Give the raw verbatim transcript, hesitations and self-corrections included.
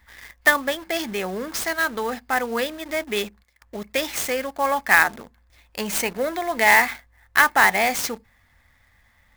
Também perdeu um senador para o M D B, o terceiro colocado. Em segundo lugar, aparece o